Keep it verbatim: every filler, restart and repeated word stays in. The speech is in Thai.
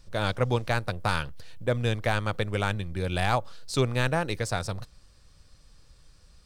กระบวนการต่างๆดำเนินการมาเป็นเวลาหนึ่งเดือนแล้วส่วนงานด้านเอกสารสำคัญ